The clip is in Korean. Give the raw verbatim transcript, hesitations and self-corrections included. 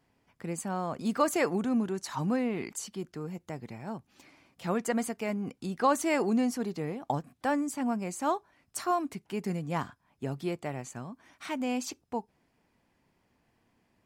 그래서 이것의 울음으로 점을 치기도 했다 그래요. 겨울잠에서 깬 이것의 우는 소리를 어떤 상황에서 처음 듣게 되느냐, 여기에 따라서 한 해 식복